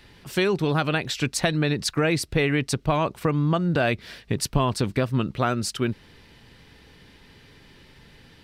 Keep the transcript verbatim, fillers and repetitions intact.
Field will have an extra ten minutes grace period to park from Monday. It's part of government plans to